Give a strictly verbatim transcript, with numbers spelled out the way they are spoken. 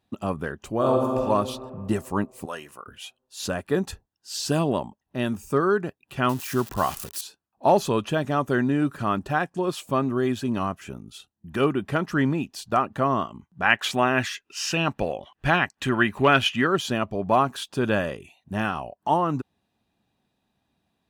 of their twelve plus different flavors. Second, sell them. And third, count your profits. Also, check out their new contactless fundraising options. Go to countrymeats.com backslash sample pack to request your sample box today. Now, on